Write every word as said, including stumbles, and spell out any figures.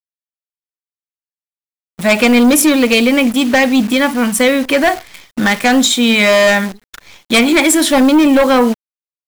فكان الميسيو اللي جاي لنا جديد بقى بيدينا فرنساوي وكده، ما كانش يعني احنا لسه مش فاهمين اللغه